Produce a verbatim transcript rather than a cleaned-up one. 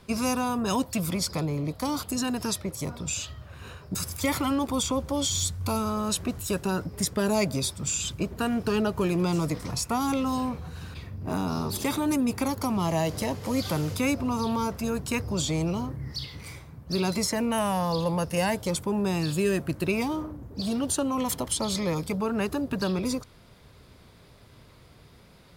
Η Βέρα με ό,τι βρίσκανε υλικά χτίζανε τα σπίτια τους. Φτιάχναν όπως όπως τα σπίτια, τα, τις παράγκες τους. Ήταν το ένα κολλημένο δίπλα στ' άλλο. Α, φτιάχνανε μικρά καμαράκια που ήταν και υπνοδωμάτιο και κουζίνα. Δηλαδή σε ένα δωματιάκι, ας πούμε, δύο επί τρία, γινόντουσαν όλα αυτά που σας λέω. Και μπορεί να ήταν πενταμελής.